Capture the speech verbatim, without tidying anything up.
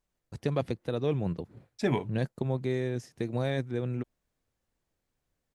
cuestión va a afectar a todo el mundo. Sí, po. No es como que si te mueves de un lugar